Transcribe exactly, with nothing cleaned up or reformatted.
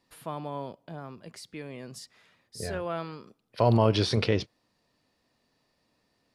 FOMO um, experience. Yeah. So um, FOMO, just in case